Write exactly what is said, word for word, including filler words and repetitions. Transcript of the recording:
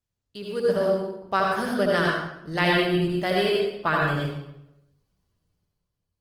ꯏꯕꯨꯙꯧ ꯄꯥꯈꯪꯕꯅ ꯂꯥꯏꯔꯦꯝꯕꯤ ꯇꯔꯦꯠ ꯄꯥꯟꯅꯩ꯫